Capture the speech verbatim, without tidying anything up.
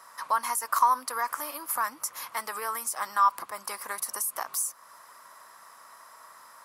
One has a column directly in front, and the railings are not perpendicular to the steps.